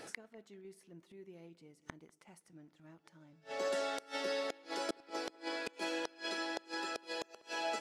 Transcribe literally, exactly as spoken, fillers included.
Discover Jerusalem through the ages and its testament throughout time.